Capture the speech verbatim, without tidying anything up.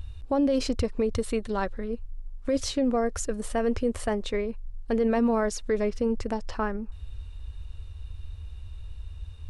One day she took me to see the library, rich in works of the seventeenth century and in memoirs relating to that time.